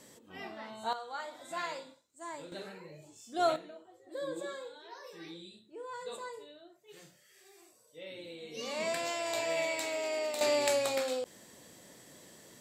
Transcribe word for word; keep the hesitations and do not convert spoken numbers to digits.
Uh, one, Zai, Zai. Blue. Blue, Zai. Three. You are Zai. Yay. Yay.